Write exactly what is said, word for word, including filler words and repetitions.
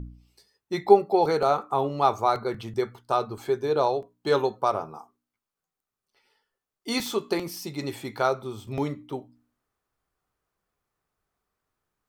e concorrerá a uma vaga de deputado federal pelo Paraná. Isso tem significados muito